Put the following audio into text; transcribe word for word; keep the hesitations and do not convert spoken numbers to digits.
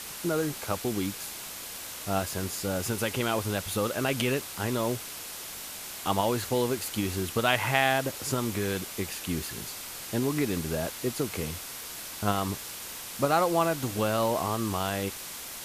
another couple weeks uh, since uh, since I came out with an episode, and I get it. I know I'm always full of excuses, but I had some good excuses, and we'll get into that. It's okay. Um, but I don't want to dwell on my